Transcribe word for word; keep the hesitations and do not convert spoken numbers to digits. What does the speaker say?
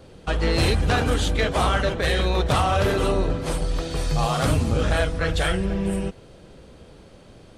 आज एक धनुष के बाण पे उतार लो, आरंभ है प्रचंड।